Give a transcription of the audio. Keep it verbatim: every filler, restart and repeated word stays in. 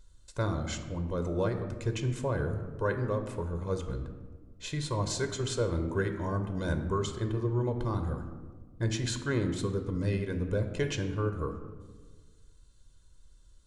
Astonished when by the light of the kitchen fire brightened up for her husband, she saw six or seven great armed men burst into the room upon her, and she screamed so that the maid in the back kitchen heard her.